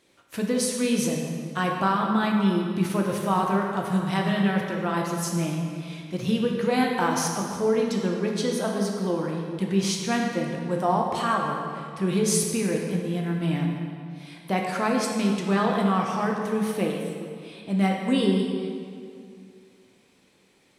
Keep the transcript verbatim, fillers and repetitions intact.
For this reason, I bow my knee before the Father of whom heaven and earth derives its name, that he would grant us, according to the riches of his glory, to be strengthened with all power through his Spirit in the inner man, that Christ may dwell in our heart through faith, and that we,